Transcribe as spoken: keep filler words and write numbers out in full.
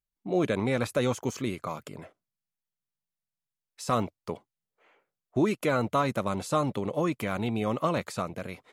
Muiden mielestä joskus liikaakin. Santtu. Huikean taitavan Santun oikea nimi on Aleksanteri,